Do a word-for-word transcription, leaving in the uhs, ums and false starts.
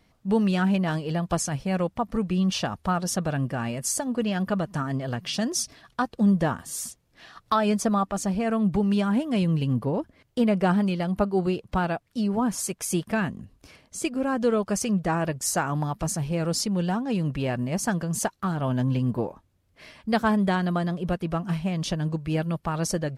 Bumiyahe na ang ilang pasahero pa probinsya para sa barangay at sangguniang kabataan elections at undas. Ayon sa mga pasaherong bumiyahe ngayong linggo, inagahan nilang pag-uwi para iwas siksikan. Sigurado raw kasing daragsa ang mga pasahero simula ngayong Biyernes hanggang sa araw ng linggo. Nakahanda naman ang iba't ibang ahensya ng gobyerno para sa dagdag